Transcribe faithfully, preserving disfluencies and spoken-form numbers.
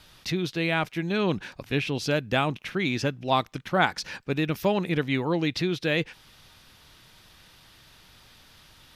Tuesday afternoon. Officials said downed trees had blocked the tracks, but in a phone interview early Tuesday,